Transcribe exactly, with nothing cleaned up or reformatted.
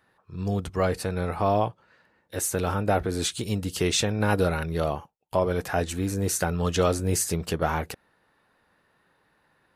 مود برایتنرها اصطلاحاً در پزشکی ایندیکیشن ندارن یا قابل تجویز نیستن، مجاز نیستیم که به هر